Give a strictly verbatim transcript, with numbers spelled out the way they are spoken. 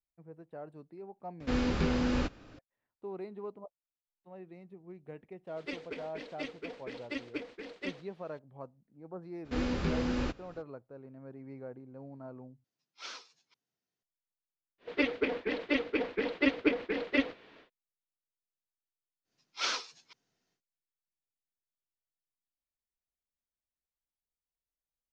फिर से चार्ज होती है वो कम में, तो रेंज वो तुम्हारी तुम्हारी रेंज वही घट के चार सौ पचास चार सौ तक पहुंच जाती है। तो ये फर्क बहुत, ये बस ये रेंज का डर लगता है लेने में, ईवी गाड़ी लूं ना लूं।